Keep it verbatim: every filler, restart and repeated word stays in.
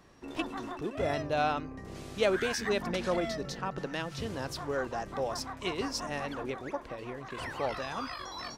Poop, and um, yeah, we basically have to make our way to the top of the mountain. That's where that boss is, and we have a warp head here in case we fall down.